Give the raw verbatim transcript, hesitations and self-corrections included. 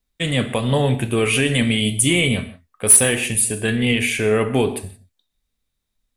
по новым предложениям и идеям, касающимся дальнейшей работы.